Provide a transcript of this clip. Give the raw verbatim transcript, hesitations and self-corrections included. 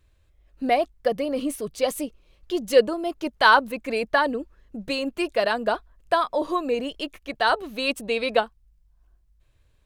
ਮੈਂ ਕਦੇ ਨਹੀਂ ਸੋਚਿਆ ਸੀ ਕੀ ਜਦੋਂ ਮੈਂ ਕਿਤਾਬ ਵਿਕਰੇਤਾ ਨੂੰ ਬੇਨਤੀ ਕਰਾਂਗਾ ਤਾਂ ਉਹ ਮੇਰੀ ਇੱਕ ਕਿਤਾਬ ਵੇਚ ਦੇਵੇਗਾ!